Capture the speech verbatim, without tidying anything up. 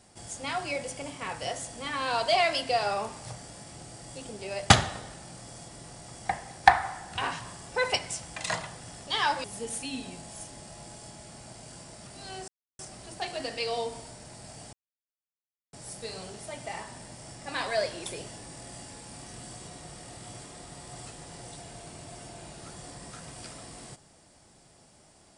So now we are just going to have this. Now, there we go. We can do it. Ah, perfect. Now we the seeds. Just, just like with a big old spoon, just like that. Come out really easy.